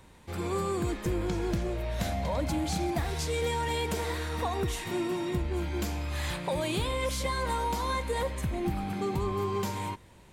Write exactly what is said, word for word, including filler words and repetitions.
孤独，我就是那只流泪的红烛，我也染上了我的痛苦。